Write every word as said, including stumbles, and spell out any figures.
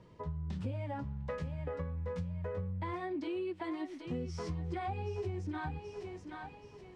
Get up, get up, and even if this day is not